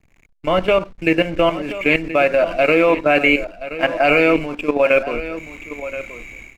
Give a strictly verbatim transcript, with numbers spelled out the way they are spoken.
Much of Pleasanton is drained by the Arroyo Valley and Arroyo Mucho watercourses.